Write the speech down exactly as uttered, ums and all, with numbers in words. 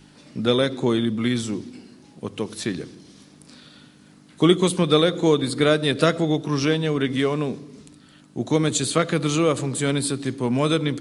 daleko ili blizu od tog cilja. Koliko smo daleko od izgradnje takvog okruženja u regionu u kome će svaka država funkcionisati po modernim